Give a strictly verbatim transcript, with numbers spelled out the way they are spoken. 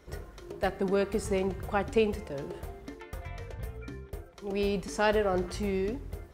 that the work is then quite tentative. We decided on two,